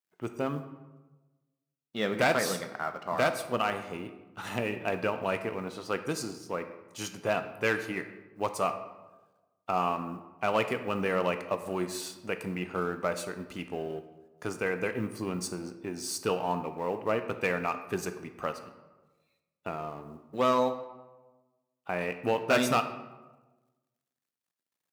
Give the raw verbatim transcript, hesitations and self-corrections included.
with them. Yeah, we can fight like an avatar. That's what I hate. I, I don't like it when it's just like, this is like just them. They're here. What's up? Um, I like it when they're like a voice that can be heard by certain people because their their influence is, is still on the world, right? But they are not physically present. Um, well, I well that's I mean, not.